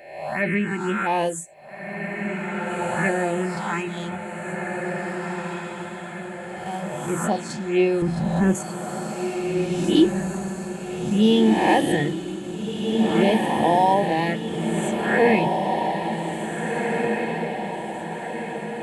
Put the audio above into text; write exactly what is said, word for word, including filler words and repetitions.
Everybody has their own timing. And it's up to you to just keep being present with all that is occurring.